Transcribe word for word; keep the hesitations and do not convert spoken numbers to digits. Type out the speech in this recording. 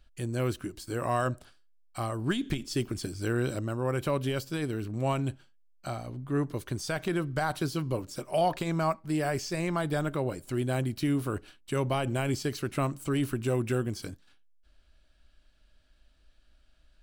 in those groups. There are uh, repeat sequences. There, I remember what I told you yesterday. There's one uh, group of consecutive batches of votes that all came out the same identical way. three ninety-two for Joe Biden, ninety-six for Trump, three for Joe Jurgensen.